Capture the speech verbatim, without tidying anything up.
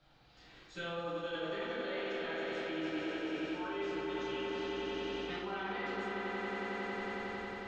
So the victim A is actually species Victorious and Vinci. And when I mentioned